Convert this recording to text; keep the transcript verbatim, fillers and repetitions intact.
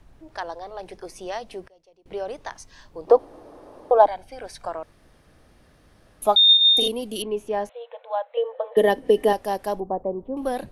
kalangan lanjut usia juga jadi prioritas untuk penularan virus corona. Vaksinasi ini diinisiasi Ketua Tim Penggerak P K K Kabupaten Jember,